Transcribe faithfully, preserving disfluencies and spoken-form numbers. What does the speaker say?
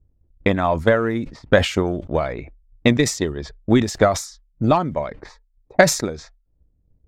in our very special way. In this series, we discuss Lime bikes, Teslas,